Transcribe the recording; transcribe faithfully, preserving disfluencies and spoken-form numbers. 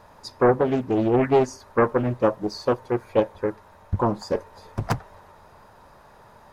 He is probably the earliest proponent of the software factory concept.